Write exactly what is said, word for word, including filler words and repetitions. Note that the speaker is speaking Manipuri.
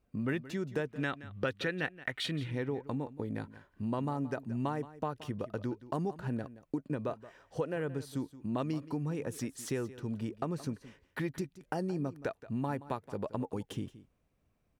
ꯃ꯭ꯔꯤꯇ꯭ꯌꯨꯗꯠꯅ ꯕꯆꯆꯟꯅ ꯑꯦꯛꯁꯟ ꯍꯦꯔꯣ ꯑꯃ ꯑꯣꯏꯅ ꯃꯃꯥꯡꯗ ꯃꯥꯏꯄꯥꯛꯈꯤꯕ ꯑꯗꯨ ꯑꯃꯨꯛ ꯍꯟꯅ ꯎꯠꯅꯕ ꯍꯣꯠꯅꯔꯕꯁꯨ ꯃꯃꯤ ꯀꯨꯝꯍꯩ ꯑꯁꯤ ꯁꯦꯜ ꯊꯨꯝꯒꯤ ꯑꯃꯁꯨꯡ ꯀ꯭ꯔꯤꯇꯤꯛ ꯑꯅꯤꯃꯛꯇ ꯃꯥꯏꯄꯥꯛꯇꯕ ꯑꯃ ꯑꯣꯏꯈꯤ꯫